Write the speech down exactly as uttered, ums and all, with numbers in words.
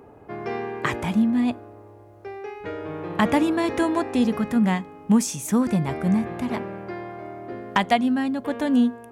当たり前。当たり前と思っていることがもしそうでなくなったら、当たり前のことに